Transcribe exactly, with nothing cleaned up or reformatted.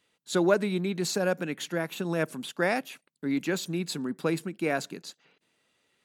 So whether you need to set up an extraction lab from scratch or you just need some replacement gaskets,